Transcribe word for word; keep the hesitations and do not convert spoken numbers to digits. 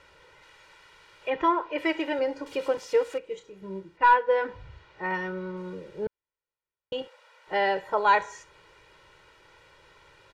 Então, efetivamente, o que aconteceu foi que eu estive medicada, um, não consegui uh, falar